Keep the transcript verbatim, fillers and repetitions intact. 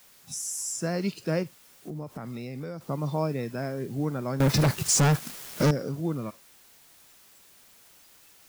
rykter om at de i møter med Hareide, Horneland har trekt seg. Eh, Horneland